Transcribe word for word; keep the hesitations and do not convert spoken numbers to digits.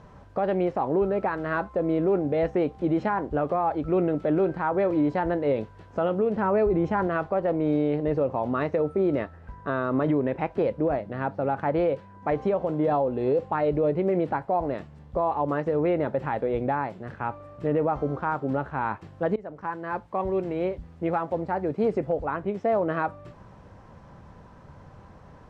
ก็จะมีสองรุ่นด้วยกันนะครับจะมีรุ่น Basic Edition แล้วก็อีกรุ่นหนึ่งเป็นรุ่น Travel Edition นั่นเองสำหรับรุ่น Travel Edition นะครับก็จะมีในส่วนของไม้เซลฟี่เนี่ยมาอยู่ในแพ็กเกจด้วยนะครับสำหรับใครที่ไปเที่ยวคนเดียวหรือไปโดยที่ไม่มีตากล้องเนี่ยก็เอาไม้เซลฟี่เนี่ยไปถ่ายตัวเองได้นะครับเรียกได้ว่าคุ้มค่าคุ้มราคาและที่สำคัญนะครับกล้องรุ่นนี้มีความคมชัดอยู่ที่สิบหกล้านพิกเซลนะครับ